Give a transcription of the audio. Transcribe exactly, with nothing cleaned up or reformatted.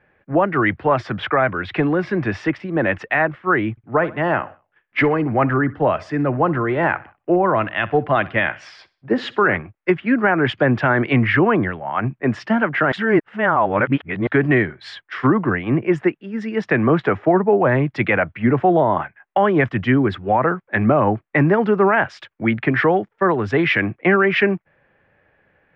Wondery Plus subscribers can listen to sixty minutes ad-free right now. Join Wondery Plus in the Wondery app or on Apple Podcasts. This spring, if you'd rather spend time enjoying your lawn instead of trying to foul on it, good news. TruGreen is the easiest and most affordable way to get a beautiful lawn. All you have to do is water and mow, and they'll do the rest. Weed control, fertilization, aeration,